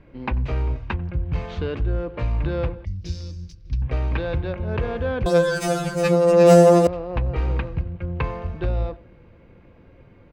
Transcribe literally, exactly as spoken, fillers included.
Sedep dep da da da da da.